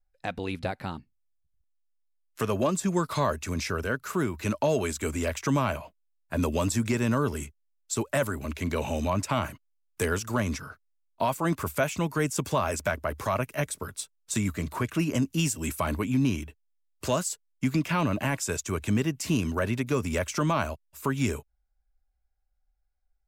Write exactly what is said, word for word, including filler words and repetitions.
at Believe dot com. For the ones who work hard to ensure their crew can always go the extra mile, and the ones who get in early so everyone can go home on time, there's Grainger, offering professional-grade supplies backed by product experts so you can quickly and easily find what you need. Plus, you can count on access to a committed team ready to go the extra mile for you.